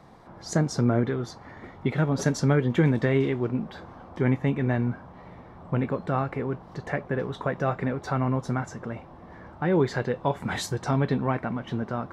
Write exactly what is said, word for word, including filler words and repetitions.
sensor mode. It was, you could have on sensor mode and during the day it wouldn't do anything, and then when it got dark it would detect that it was quite dark and it would turn on automatically. I always had it off most of the time. I didn't ride that much in the dark.